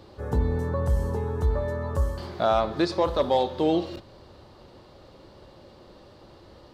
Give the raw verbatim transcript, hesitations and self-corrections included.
Uh, this portable tool